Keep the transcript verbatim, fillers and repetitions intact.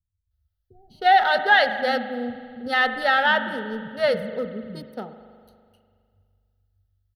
Ṣé ọjọ́ Ìṣẹ́gun ni a bí arábìnrin Grace Odùṣítọ̀?